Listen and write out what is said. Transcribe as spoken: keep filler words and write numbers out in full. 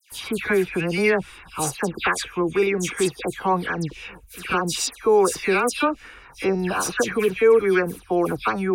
two clues for Rania, our centre-backs were William Troost-Ekong and Francisco Sirato. In uh, central midfield, we went for Nathaniel